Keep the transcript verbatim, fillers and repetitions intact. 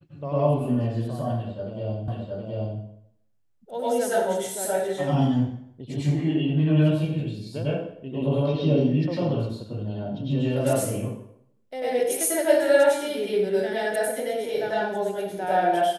Daha uzun menzilli sahneler yani. O yüzden olmuş sadece. Aynen. E çünkü bir milyon sekiz yüzde o zaman iki ayı üç alırız sıfırını yani. İkinci yarıda yok. Evet, ikisi de federal şey diye bölüyorum. Yani gazetedeki elden bozma giderler.